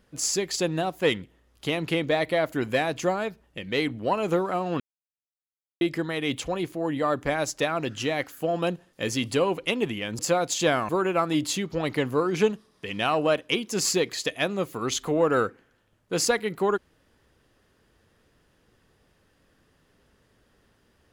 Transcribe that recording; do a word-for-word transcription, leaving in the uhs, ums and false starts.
six to nothing. Cam came back after that drive and made one of their own. Beaker made a twenty-four yard pass down to Jack Fullman as he dove into the end touchdown. Converted on the two-point conversion, they now led eight to six to end the first quarter. The second quarter